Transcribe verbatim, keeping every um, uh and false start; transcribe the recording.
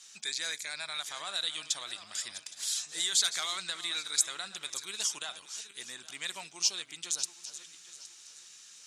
Antes ya de que ganaran la fabada era yo un chavalín, imagínate. Ellos acababan de abrir el restaurante, me tocó ir de jurado en el primer concurso de pinchos de